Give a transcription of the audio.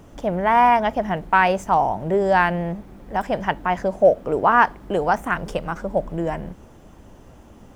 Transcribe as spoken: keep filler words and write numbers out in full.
เข็มแรกแล้วเข็มถัดไปสองเดือนแล้วเข็มถัดไปคือหกหรือว่าหรือว่าสามเข็มมาคือหกเดือน